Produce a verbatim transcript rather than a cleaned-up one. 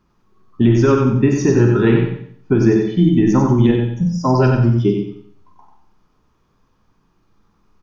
Les hommes décérébrés faisaient fi des andouillettes sans abdiquer.